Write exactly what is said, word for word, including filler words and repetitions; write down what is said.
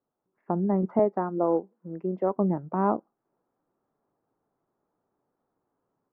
粉嶺車站路唔見左個銀包